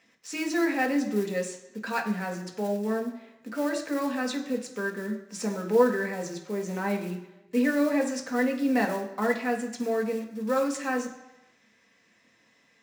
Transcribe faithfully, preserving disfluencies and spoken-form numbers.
Caesar had his Brutus, the cotton has its bollworm, the chorus girl has her Pittsburgher, the summer boarder has his poison ivy, the hero has his Carnegie medal, art has its Morgan, the rose has...